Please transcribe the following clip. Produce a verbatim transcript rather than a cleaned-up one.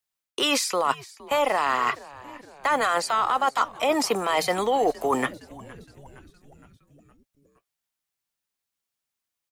Isla, herää. Tänään saa avata ensimmäisen luukun.